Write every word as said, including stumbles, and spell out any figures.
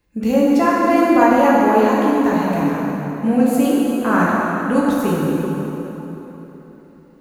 ᱫᱷᱮᱱᱪᱟᱸᱫᱽ ᱨᱮᱱ ᱵᱟᱨᱭᱟ ᱵᱚᱭᱦᱟ ᱠᱤᱱ ᱛᱟᱦᱮᱸᱠᱟᱱᱟ, ᱢᱩᱞ ᱥᱤᱝ ᱟᱨ ᱨᱩᱯ ᱥᱤᱝ ᱾